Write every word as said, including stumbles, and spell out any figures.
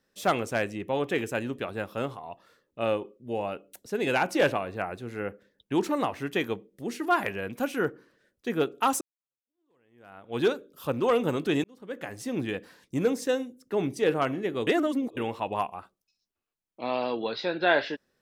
上个赛季包括这个赛季都表现很好。呃，我先得给大家介绍一下，就是刘川老师这个不是外人，他是这个阿森工作人员。我觉得很多人可能对您都特别感兴趣，您能先给我们介绍您这个联动内容好不好啊？呃，我现在是